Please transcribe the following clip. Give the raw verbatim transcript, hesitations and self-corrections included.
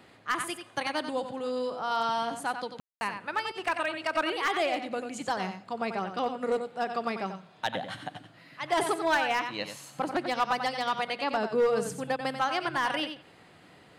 asik ternyata dua puluh satu persen. Memang indikator-indikator ini ada ya di bank digital ya, Ko Michael? Kalau menurut uh, Ko Michael? Ada. Ada semua ya? Yes. Prospek jangka panjang, jangka pendeknya bagus, fundamentalnya menarik.